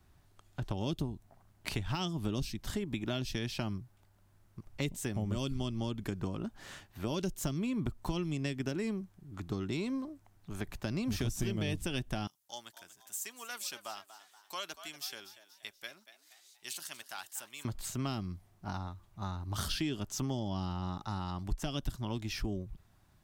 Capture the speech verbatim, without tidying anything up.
אתה רואה אותו כהר ולא שטחי, בגלל שיש שם עצם עומק. מאוד מאוד מאוד גדול, ועוד עצמים בכל מיני גדלים גדולים וקטנים שיוצרים בעצם את העומק הזה. תשימו לב שבכל הדפים של אפל, יש לכם את העצמים עצמם, המכשיר עצמו, המוצר הטכנולוגי שהוא